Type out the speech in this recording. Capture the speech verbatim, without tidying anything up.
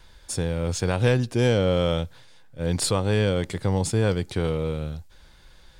C'est, euh, c'est la réalité. Euh, une soirée euh, qui a commencé avec, euh,